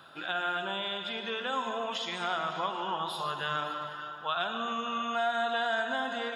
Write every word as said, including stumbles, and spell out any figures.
الآن يجد له شهابا رصدا وأنا لا ندري